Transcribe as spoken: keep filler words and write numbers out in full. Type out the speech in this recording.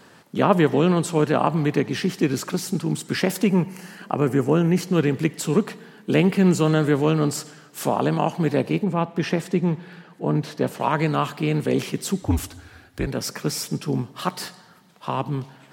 Ja, wir wollen uns heute Abend mit der Geschichte des Christentums beschäftigen, aber wir wollen nicht nur den Blick zurücklenken, sondern wir wollen uns vor allem auch mit der Gegenwart beschäftigen und der Frage nachgehen, welche Zukunft denn das Christentum hat, haben